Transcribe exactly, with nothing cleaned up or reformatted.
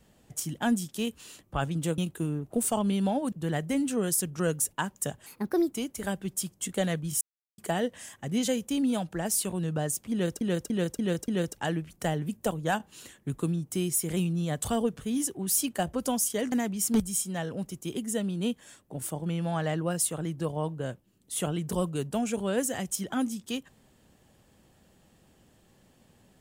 A-t-il indiqué. Pravin Jog que conformément de la Dangerous Drugs Act, un comité thérapeutique du cannabis a déjà été mis en place sur une base pilote, pilote, pilote, pilote, pilote à l'hôpital Victoria. Le comité s'est réuni à trois reprises où six cas potentiels de cannabis médicinal ont été examinés conformément à la loi sur les drogues, sur les drogues dangereuses, a-t-il indiqué.